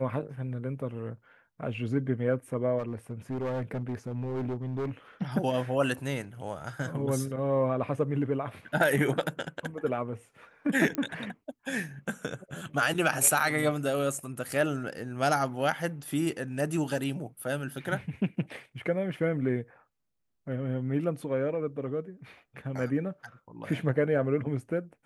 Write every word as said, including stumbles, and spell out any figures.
هو حاسس ان الانتر على جوزيبي مياتسا بقى ولا السانسيرو ايا كان بيسموه إيه اليومين دول. هو هو الاثنين هو. هو ال- بص. اه على حسب مين اللي بيلعب. ايوه. قمة العبث. مع اني بحسها حاجه جامده قوي اصلا، تخيل الملعب واحد فيه النادي وغريمه، فاهم الفكره؟ مش كان انا مش فاهم ليه ميلان صغيرة للدرجة دي كمدينة. عارف والله مفيش يعني. مكان يعملوا لهم استاد.